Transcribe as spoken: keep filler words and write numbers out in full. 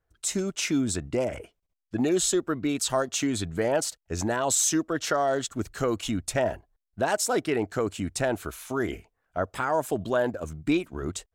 two chews a day. The new Super Beats Heart Chews Advanced is now supercharged with C O Q ten. That's like getting C O Q ten for free. Our powerful blend of beetroot,